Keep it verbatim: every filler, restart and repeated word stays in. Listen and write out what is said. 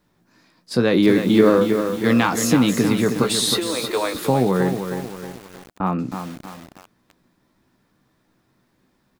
so that you're you're you're, you're not sinning. Because if you're pursuing going forward, um,